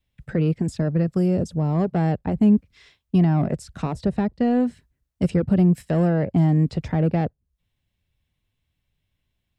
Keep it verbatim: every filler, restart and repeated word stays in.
pretty conservatively as well. But I think, you know, it's cost effective if you're putting filler in to try to get